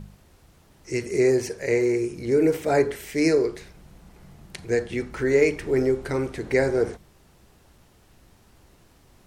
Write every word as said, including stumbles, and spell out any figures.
It is a unified field that you create when you come together.